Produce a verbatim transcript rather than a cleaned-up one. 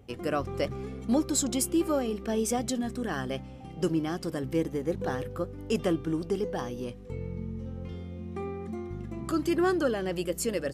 e grotte. Molto suggestivo è il paesaggio naturale, dominato dal verde del parco e dal blu delle baie. Continuando la navigazione verso